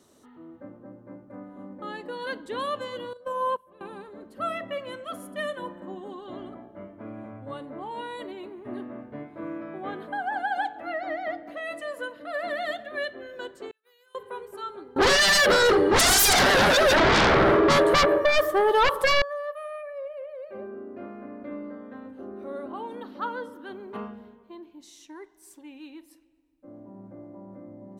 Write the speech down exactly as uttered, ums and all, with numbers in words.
I got a job in a law firm, typing in the steno pool. One morning, one hundred pages of handwritten material from some and her method of delivery. Her own husband in his shirt sleeves